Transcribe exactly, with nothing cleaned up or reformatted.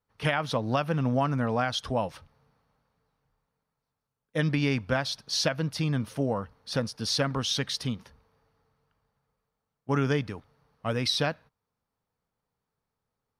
Cavs eleven and one in their last twelve. N B A best seventeen and four since December sixteenth. What do they do? Are they set?